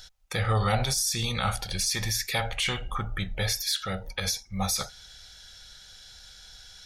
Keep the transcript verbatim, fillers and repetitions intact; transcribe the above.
The horrendous scene after the city's capture could be best described as massacre.